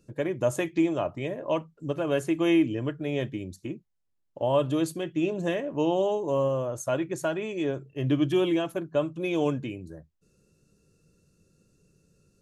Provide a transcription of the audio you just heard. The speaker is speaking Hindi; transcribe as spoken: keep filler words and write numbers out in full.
करीब दस एक टीम्स आती हैं और मतलब वैसी कोई लिमिट नहीं है टीम्स की। और जो इसमें टीम्स हैं वो आ, सारी की सारी इंडिविजुअल या फिर कंपनी ओन टीम्स हैं।